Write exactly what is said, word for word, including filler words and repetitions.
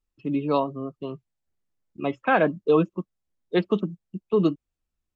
religiosos, assim. Mas, cara, eu escuto, eu escuto de tudo